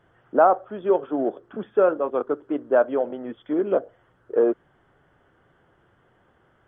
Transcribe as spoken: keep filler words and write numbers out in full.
Là, plusieurs jours, tout seul dans un cockpit d'avion minuscule, euh,